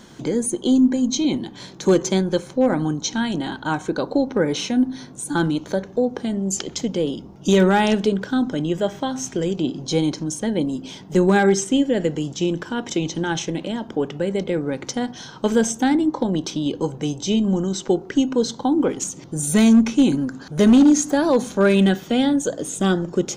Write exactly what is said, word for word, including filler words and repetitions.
leaders in Beijing to attend the Forum on China-Africa Cooperation Summit that opens today. He arrived in company of the First Lady, Janet Museveni. They were received at the Beijing Capital International Airport by the director of the Standing Committee of Beijing Municipal People's Congress, Zheng Qing. The Minister of Foreign Affairs, Sam Kutesa,